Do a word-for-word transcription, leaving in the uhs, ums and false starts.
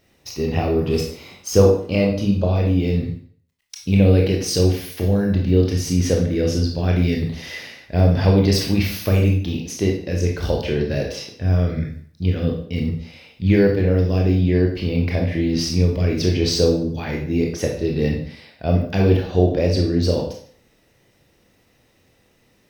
and how we're just so antibody, and you know, like it's so foreign to be able to see somebody else's body, and um, how we just we fight against it as a culture. That um, you know, in Europe and a lot of European countries, you know, bodies are just so widely accepted, and um, I would hope as a result